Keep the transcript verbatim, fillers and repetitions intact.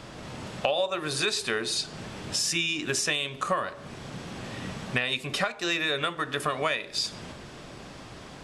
all the resistors see the same current. Now you can calculate it a number of different ways.